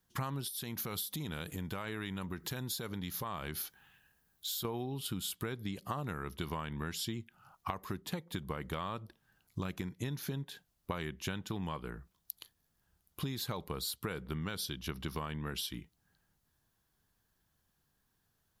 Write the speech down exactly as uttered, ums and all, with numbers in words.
promised Saint Faustina in diary number ten seventy-five, souls who spread the honor of divine mercy are protected by God like an infant by a gentle mother. Please help us spread the message of divine mercy.